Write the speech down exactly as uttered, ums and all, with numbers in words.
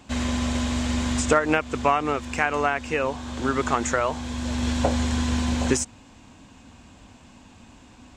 Starting up the bottom of Cadillac Hill, Rubicon Trail. This